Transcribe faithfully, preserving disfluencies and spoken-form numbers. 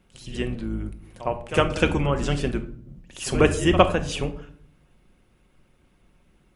qui viennent de... Alors, terme très commun, les gens qui viennent de... qui sont baptisés par tradition.